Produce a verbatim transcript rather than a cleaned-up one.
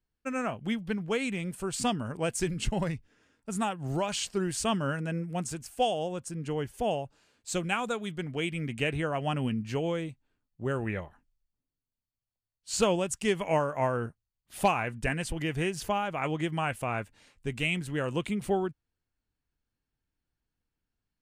No, no, no. We've been waiting for summer. Let's enjoy. Let's not rush through summer. And then once it's fall, let's enjoy fall. So now that we've been waiting to get here, I want to enjoy where we are. So let's give our, our five. Dennis will give his five. I will give my five. The games we are looking forward to.